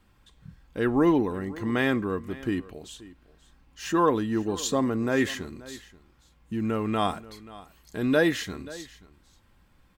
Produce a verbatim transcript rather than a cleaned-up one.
a ruler and commander of the peoples. Surely you will summon nations you know not, and nations